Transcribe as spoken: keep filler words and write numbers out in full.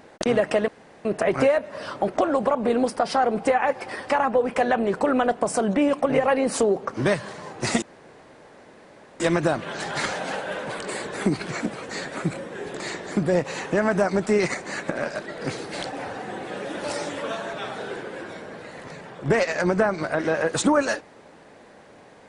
إلى كلمة عتاب نقول له بربي المستشار نتاعك كرهبه ويكلمني كل ما نتصل به يقول لي راني نسوق. به يا مدام به يا مدام انت به مدام شنو